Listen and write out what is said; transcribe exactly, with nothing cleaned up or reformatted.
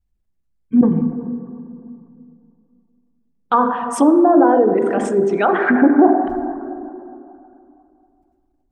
うん。あ、そんなのあるんですか？数値が。